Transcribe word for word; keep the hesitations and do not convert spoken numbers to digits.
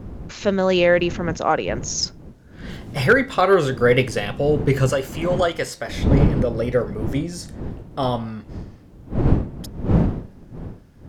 familiarity from its audience. Harry Potter is a great example because I feel like, especially in the later movies, um,